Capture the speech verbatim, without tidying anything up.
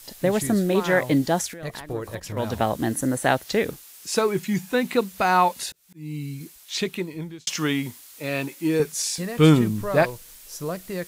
There were some major industrial export, agricultural developments in the South, too. So if you think about the chicken industry and its boom, Pro, that, select the